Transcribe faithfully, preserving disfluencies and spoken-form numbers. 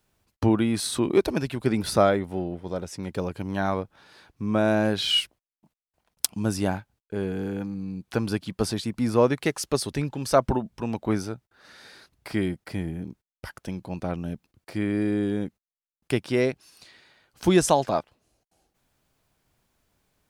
Por isso, eu também daqui a bocadinho saio, vou, vou dar assim aquela caminhada, mas, mas já, hum, estamos aqui para este episódio. O que é que se passou? Tenho que começar por, por uma coisa que, que, pá, que tenho que contar, não é? Que, que é que é? Fui assaltado.